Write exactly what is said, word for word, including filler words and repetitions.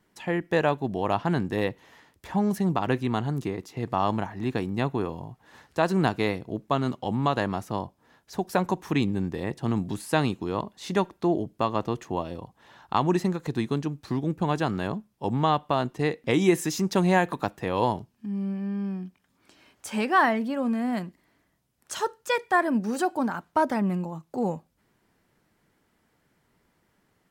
살 빼라고 뭐라 하는데 평생 마르기만 한 게 제 마음을 알 리가 있냐고요. 짜증나게 오빠는 엄마 닮아서 속상 커플이 있는데 저는 무쌍이고요. 시력도 오빠가 더 좋아요. 아무리 생각해도 이건 좀 불공평하지 않나요? 엄마 아빠한테 에이에스 신청해야 할 것 같아요. 음, 제가 알기로는 첫째 딸은 무조건 아빠 닮는 것 같고